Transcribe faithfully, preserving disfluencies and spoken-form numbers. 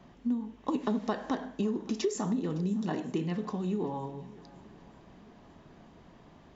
No. Oh, uh, but but you did you submit your name like they never call you or